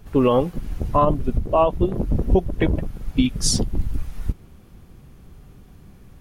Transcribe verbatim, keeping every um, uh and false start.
to long, armed with powerful, hook-tipped beaks.